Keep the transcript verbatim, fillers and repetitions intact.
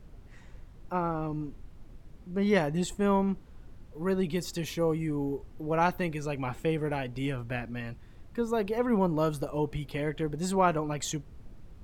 Um, but yeah, this film really gets to show you what I think is like my favorite idea of Batman. Because like everyone loves the O P character, but this is why I don't like super